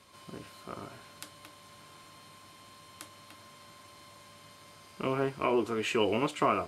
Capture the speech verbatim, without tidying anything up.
Okay, oh, it looks like a short one. Let's try that.